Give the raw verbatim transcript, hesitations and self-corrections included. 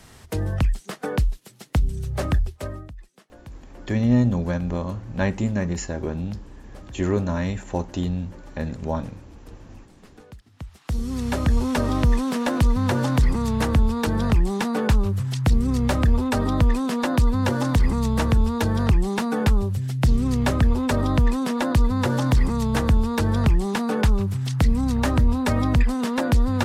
twenty-ninth November nineteen ninety-seven, zero nine fourteen and one.